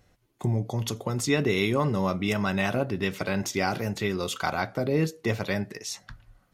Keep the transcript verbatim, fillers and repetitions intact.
Como consecuencia de ello no había manera de diferenciar entre los caracteres diferentes.